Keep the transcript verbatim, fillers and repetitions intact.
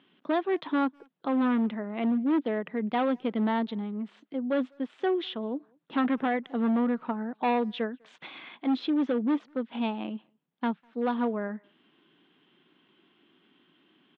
Clever talk alarmed her and withered her delicate imaginings. It was the social counterpart of a motor car, all jerks, and she was a wisp of hay, a flower.